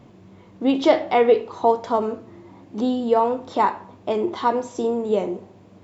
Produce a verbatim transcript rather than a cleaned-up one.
Richard Eric Holttum Lee Yong Kiat and Tham Sien Yen